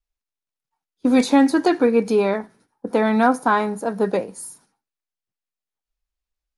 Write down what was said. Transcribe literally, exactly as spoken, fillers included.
He returns with the Brigadier, but there are no signs of the base.